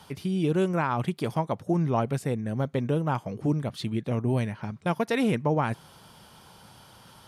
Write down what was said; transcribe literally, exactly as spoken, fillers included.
ที่เรื่องราวที่เกี่ยวข้องกับหุ้น ร้อยเปอร์เซ็นต์ เนอะมันเป็นเรื่องราวของหุ้นกับชีวิตเราด้วยนะครับเราก็จะได้เห็นประวัติ